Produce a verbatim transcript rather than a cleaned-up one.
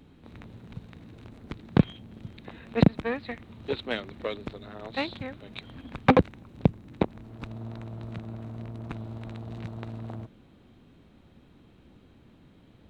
Missus Boozer? Yes, ma'am. The president's in the house. Thank you. Thank you.